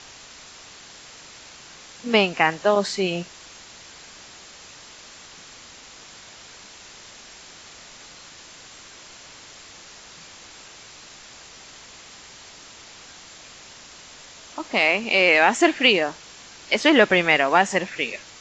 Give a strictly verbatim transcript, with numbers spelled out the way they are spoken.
Me encantó, sí. Ok, eh, va a ser frío. Eso es lo primero, va a ser frío.